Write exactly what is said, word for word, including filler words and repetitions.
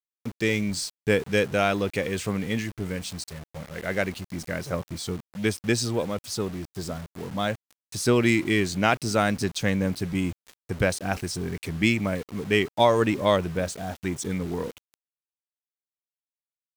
things that, that, that I look at is from an injury prevention standpoint. Like, I got to keep these guys healthy. So this this is what my facility is designed for. My facility is not designed to train them to be the best athletes that they can be. My they already are the best athletes in the world.